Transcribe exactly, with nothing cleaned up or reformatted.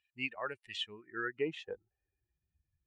need artificial irrigation.